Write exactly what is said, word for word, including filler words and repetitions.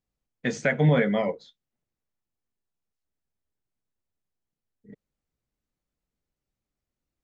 Está como de magos.